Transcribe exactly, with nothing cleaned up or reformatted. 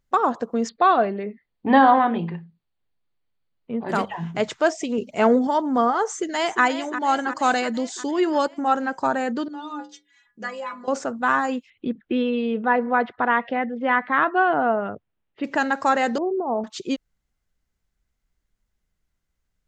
Porta com spoiler? Não, amiga. Pode Então, dar. é tipo assim, é um romance, né? Aí um mora na Coreia do Sul e o outro mora na Coreia do Norte. Daí a moça vai e, e vai voar de paraquedas e acaba ficando na Coreia do Norte. E